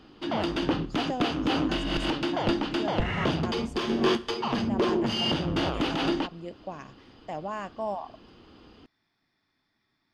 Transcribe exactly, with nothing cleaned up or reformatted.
เหมือนเขาจะค่อนข้างสูงสิงกับเพื่อนและการเอารู้สึกว่าอันดามันอะมันดูแบบทำเยอะกว่า แต่ว่าก็